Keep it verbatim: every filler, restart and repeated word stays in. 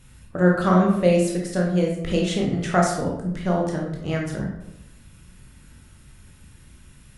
Her calm face fixed on his, patient and trustful, compelled him to answer.